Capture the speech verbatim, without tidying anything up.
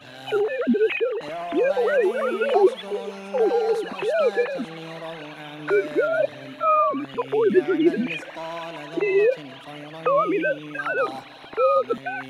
يعمل مثقال ذرة خيرا يره